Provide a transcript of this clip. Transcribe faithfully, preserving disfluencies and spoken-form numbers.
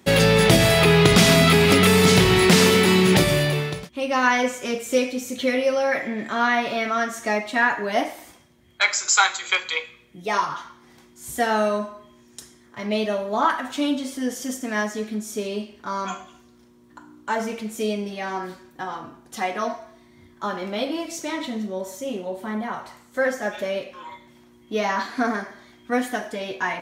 Hey guys, it's Safety Security Alert, and I am on Skype chat with Exit Sign two fifty. Yeah. So I made a lot of changes to the system, as you can see. Um, as you can see in the um, um, title. Um, it may be expansions. We'll see. We'll find out. First update. Yeah. First update. I